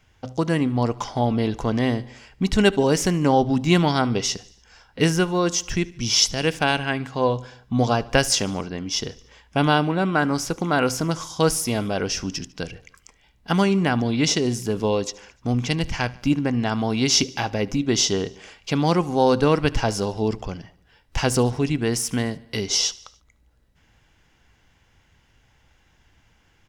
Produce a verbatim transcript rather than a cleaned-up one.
داریم ما رو کامل کنه میتونه باعث نابودی ما هم بشه. ازدواج توی بیشتر فرهنگ ها مقدس شمرده میشه و معمولا مناسک و مراسم خاصی هم براش وجود داره. اما این نمایش ازدواج ممکنه تبدیل به نمایشی ابدی بشه که ما رو وادار به تظاهر کنه، تظاهری به اسم عشق.